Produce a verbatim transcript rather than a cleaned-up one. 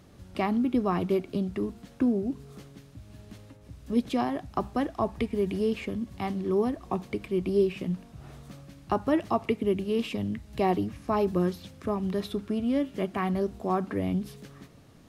can be divided into two, which are upper optic radiation and lower optic radiation. Upper optic radiation carry fibers from the superior retinal quadrants